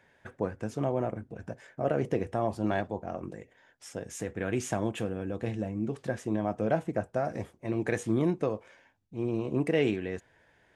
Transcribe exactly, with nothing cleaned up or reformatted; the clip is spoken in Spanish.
Respuesta, es una buena respuesta. Ahora viste que estamos en una época donde se, se prioriza mucho lo, lo que es la industria cinematográfica, está en en un crecimiento i- increíble.